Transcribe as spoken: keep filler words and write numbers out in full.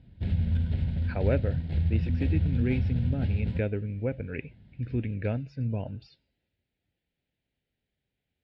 However, they succeeded in raising money and gathering weaponry, including guns and bombs.